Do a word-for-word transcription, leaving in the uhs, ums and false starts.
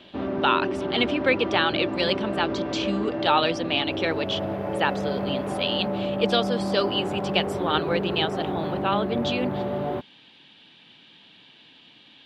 box. And if you break it down, it really comes out to two dollars a manicure, which is absolutely insane. It's also so easy to get salon-worthy nails at home with Olive and June.